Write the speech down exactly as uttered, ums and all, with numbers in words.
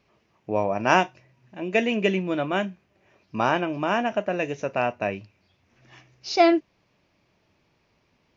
Wow anak, ang galing-galing mo naman. Manang-mana ka talaga sa tatay. Siyempre,